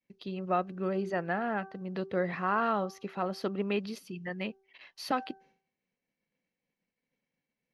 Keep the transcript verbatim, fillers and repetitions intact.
que envolve Grey's Anatomy, doutor House, que fala sobre medicina, né? Só que